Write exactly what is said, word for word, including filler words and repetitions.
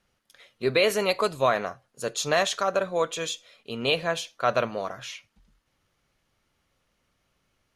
Ljubezen je kot vojna, začneš, kadar hočeš, in nehaš, kadar moraš.